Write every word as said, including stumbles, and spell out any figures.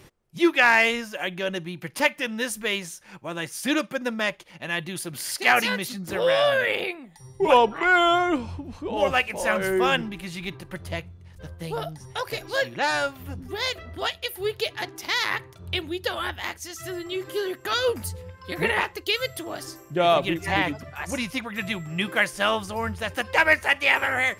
You guys are going to be protecting this base while I suit up in the mech and I do some scouting missions boring. around. Oh, man. More oh, like it sounds fun because you get to protect the things well, okay, that you love. Red, what if we get attacked and we don't have access to the nuclear codes? You're going to have to give it to us. Yeah, if we get attacked. What do you think we're going to do? Nuke ourselves, Orange? That's the dumbest idea I've ever heard.